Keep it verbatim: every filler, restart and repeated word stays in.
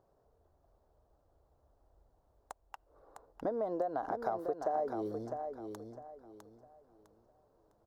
Memenda na akamfo taa yeyi.